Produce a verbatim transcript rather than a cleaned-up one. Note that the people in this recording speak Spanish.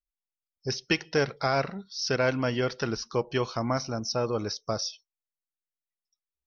Spitzer-R será el mayor telescopio jamás lanzado al espacio.